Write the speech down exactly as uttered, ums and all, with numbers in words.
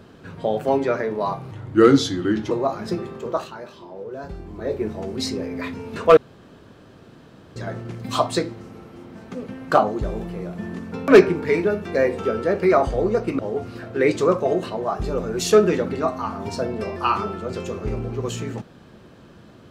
何況就係話有陣時你做個顏色做得太厚咧，唔係一件好事嚟嘅。我哋就係合適夠就 O K 啦。因為件皮咧誒羊仔皮又好，一件好，你做一個好厚顏色落去，佢相對就變咗硬身咗，硬咗就着落去又冇咗個舒服。